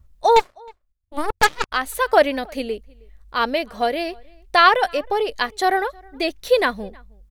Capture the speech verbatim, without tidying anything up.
ଓଃ, ମୁଁ ତାହା ଆଶା କରିନଥିଲି। ଆମେ ଘରେ ତା'ର ଏପରି ଆଚରଣ ଦେଖିନାହୁଁ।